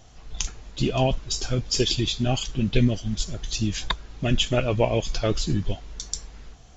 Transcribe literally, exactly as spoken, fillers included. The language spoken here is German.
Die Art ist hauptsächlich nacht- und dämmerungsaktiv, manchmal aber auch tagsüber.